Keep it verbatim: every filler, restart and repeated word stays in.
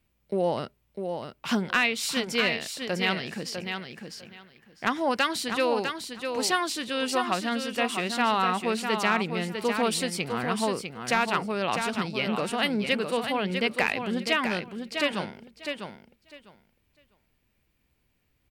我我很爱世界的那样的一颗心，然后我当时就当时就不像是就是说好像是在学校啊，或者是在家里面做错事情啊，然后家长或者老师很严格说，哎，你这个做错了，你得改，不是这样的，不是这种这种这种。